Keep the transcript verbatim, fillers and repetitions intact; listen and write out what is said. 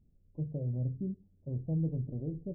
Costa de Marfil, causando controversia